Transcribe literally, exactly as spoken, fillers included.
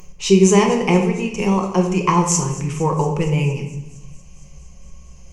She examined every detail of the outside before opening